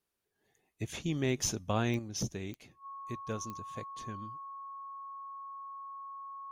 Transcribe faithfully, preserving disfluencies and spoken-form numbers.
If he makes a buying mistake, it doesn't affect him.